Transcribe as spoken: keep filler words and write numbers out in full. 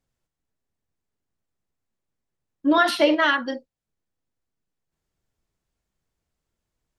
Não achei nada.